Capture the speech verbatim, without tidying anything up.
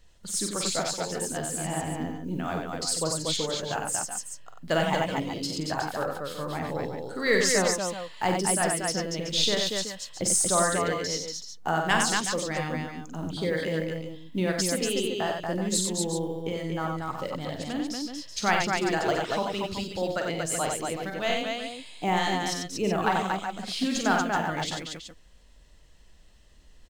super stressful business, and you know, I, I just wasn't sure that that's that I had I needed to do that for, for my whole career. So, so I decided to make a shift. I started a master's program um, here in New York City at the New School in Nonprofit Management, trying to do that, like helping people, but in a slightly different way. And you know, I have a huge amount of admiration